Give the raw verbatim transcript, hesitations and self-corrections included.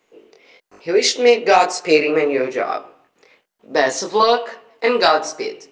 I wish me Godspeed in my new job. Best of luck and Godspeed.